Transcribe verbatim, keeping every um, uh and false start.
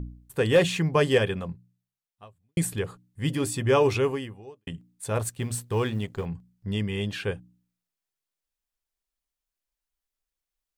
настоящим боярином, а в мыслях видел себя уже воеводой, царским стольником, не меньше.